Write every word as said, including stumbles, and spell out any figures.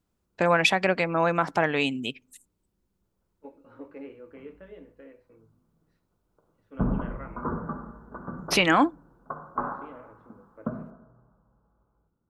Pero bueno, ya creo que me voy más para lo indie. O- ok, ok, está bien, está, es, un- es una buena rama. ¿Sí, no? Sí, ah, sí, me parece.